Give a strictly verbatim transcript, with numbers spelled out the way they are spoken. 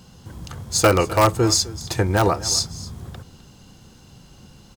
Psilocarpus tenalis.